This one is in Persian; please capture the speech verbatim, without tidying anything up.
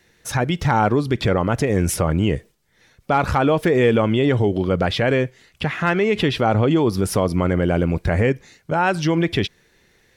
سبی تعرض به کرامت انسانیه، برخلاف اعلامیه حقوق بشره که همه کشورهای عضو سازمان ملل متحد و از جمله کشور